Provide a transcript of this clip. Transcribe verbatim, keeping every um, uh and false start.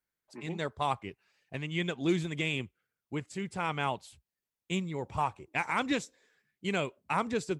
mm-hmm. in their pocket, and then you end up losing the game with two timeouts in your pocket. I, I'm just, you know, I'm just a,